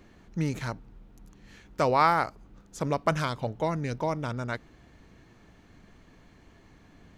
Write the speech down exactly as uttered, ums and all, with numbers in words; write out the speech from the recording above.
มีครับแต่ว่าสำหรับปัญหาของก้อนเนื้อก้อนนั้นนะ